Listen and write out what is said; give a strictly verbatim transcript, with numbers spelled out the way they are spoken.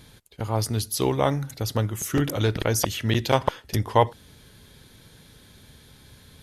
Der Rasen ist so lang, dass man gefühlt alle dreißig Meter den Korb